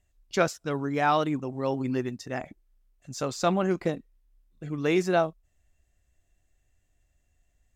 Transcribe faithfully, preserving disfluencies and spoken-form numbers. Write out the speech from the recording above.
just the reality of the world we live in today. And so someone who can, who lays it out